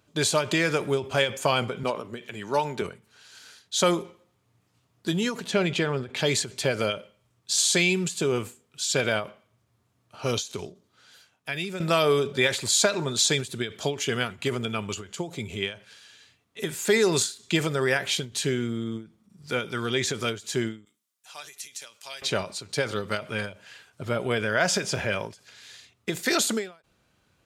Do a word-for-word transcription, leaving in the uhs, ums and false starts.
this idea that we'll pay a fine but not admit any wrongdoing. So the New York Attorney General in the case of Tether seems to have set out her stall. And even though the actual settlement seems to be a paltry amount, given the numbers we're talking here, it feels, given the reaction to the, the release of those two highly detailed pie charts of Tether about their about where their assets are held, it feels to me like